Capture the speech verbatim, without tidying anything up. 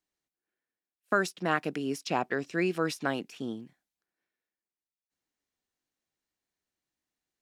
First Maccabees chapter three, verse nineteen.